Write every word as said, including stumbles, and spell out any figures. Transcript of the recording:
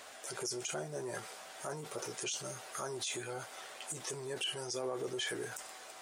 Takie zwyczajne nie, ani patetyczne, ani ciche i tym nie przywiązała go do siebie.